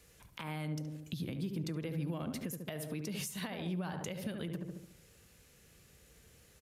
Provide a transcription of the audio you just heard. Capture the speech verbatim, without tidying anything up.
And, you know, you can do whatever you want because, as we do say, you are definitely the